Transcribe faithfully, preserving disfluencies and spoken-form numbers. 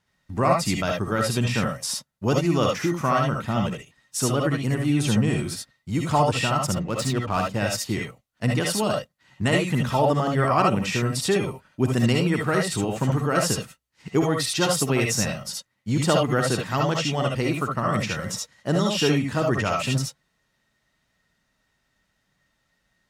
Brought to you by Progressive Insurance. Whether you love true crime or comedy, celebrity interviews or news, you call the shots on what's in your podcast queue. And guess what? Now you can call them on your auto insurance too with the Name Your Price tool from Progressive. It works just the way it sounds. You tell Progressive how much you want to pay for car insurance, and they'll show you coverage options